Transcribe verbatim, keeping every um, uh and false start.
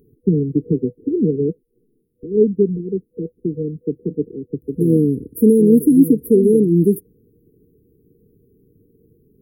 soon because of stimulus, I did not expect to run for public office again. Yeah. Can I mention you should say one and just